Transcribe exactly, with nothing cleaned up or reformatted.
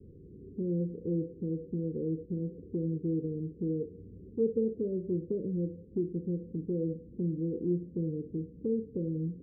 has a test, you have a test being data into it. What that does is that helps to protect the bird from the eastern, which is first down.